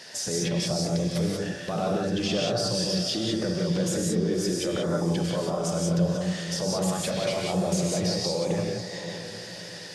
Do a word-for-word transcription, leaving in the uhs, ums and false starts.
Vocês já sabem, então foi parada de gerações. Tive também o P S dois, esse jogo acabou de falar, sabe? Então, sou bastante apaixonado assim da história.